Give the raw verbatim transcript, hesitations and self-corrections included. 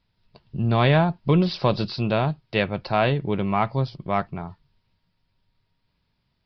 Neuer Bundesvorsitzender der Partei wurde Markus Wagner.